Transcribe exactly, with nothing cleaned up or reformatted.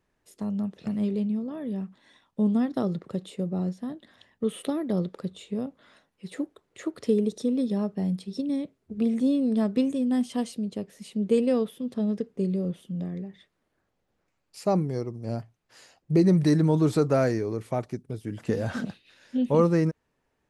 Pakistan'dan falan evleniyorlar ya. Onlar da alıp kaçıyor bazen. Ruslar da alıp kaçıyor. Ya çok çok tehlikeli ya bence. Yine bildiğin ya bildiğinden şaşmayacaksın. Şimdi deli olsun tanıdık deli olsun derler. Sanmıyorum ya. Benim delim olursa daha iyi olur. Fark etmez ülke ya. Orada yine